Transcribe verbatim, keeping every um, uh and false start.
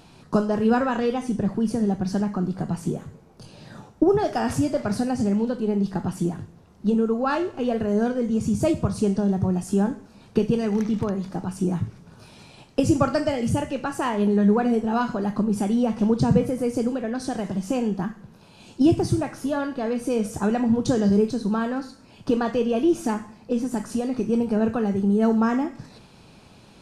con derribar barreras y prejuicios de las personas con discapacidad. Una de cada siete personas en el mundo tienen discapacidad. Y en Uruguay hay alrededor del dieciséis por ciento de la población que tiene algún tipo de discapacidad. Es importante analizar qué pasa en los lugares de trabajo, en las comisarías, que muchas veces ese número no se representa. Y esta es una acción que a veces hablamos mucho de los derechos humanos, que materializa esas acciones que tienen que ver con la dignidad humana.